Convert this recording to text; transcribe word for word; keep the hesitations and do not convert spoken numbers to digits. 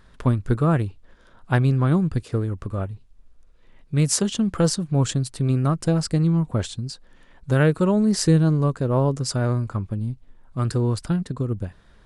Point Pagadi, I mean my own peculiar Pagadi, made such impressive motions to me not to ask any more questions that I could only sit and look at all the silent company until it was time to go to bed.